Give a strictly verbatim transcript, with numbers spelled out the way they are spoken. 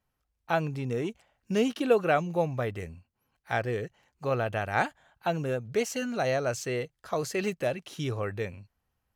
आं दिनै नै किल'ग्राम गम बायदों आरो गलादारआ आंनो बेसेन लायालासे खावसे लिटार घि हरदों।